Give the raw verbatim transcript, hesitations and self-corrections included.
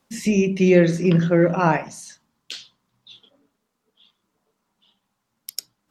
see tears in her eyes.